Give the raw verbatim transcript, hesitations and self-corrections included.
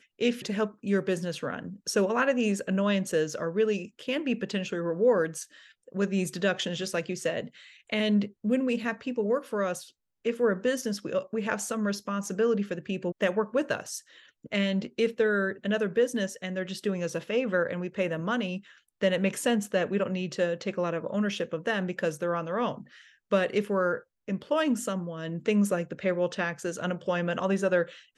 if to help your business run. So a lot of these annoyances are really can be potentially rewards with these deductions, just like you said. And when we have people work for us, if we're a business, we we have some responsibility for the people that work with us. And if they're another business and they're just doing us a favor and we pay them money, then it makes sense that we don't need to take a lot of ownership of them because they're on their own. But if we're employing someone, things like the payroll taxes, unemployment, all these other